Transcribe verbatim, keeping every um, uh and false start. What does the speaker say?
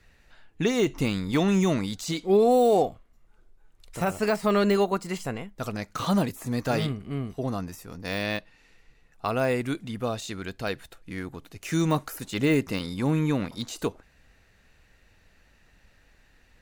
れいてんよんよんいち。 おお、さすがその寝心地でしたね。だからね、かなり冷たい方なんですよね、うんうん、洗えるリバーシブルタイプということで キューマックス 値 れいてんよんよんいち と